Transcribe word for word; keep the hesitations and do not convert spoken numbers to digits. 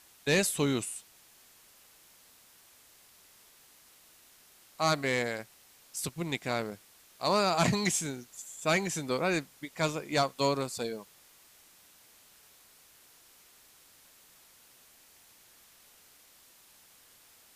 D. Soyuz. Abi. Sputnik abi. Ama hangisini? Hangisini doğru? Hadi bir kaza ya doğru sayıyorum.